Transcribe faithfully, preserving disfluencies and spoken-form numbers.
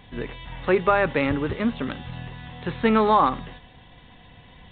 music played by a band with instruments, to sing along.